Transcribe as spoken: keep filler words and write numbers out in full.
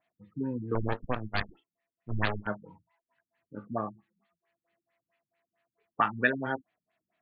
ซึ่งลงมาคนไปนะครับผมแล้วก็ฝังไปแล้วครับ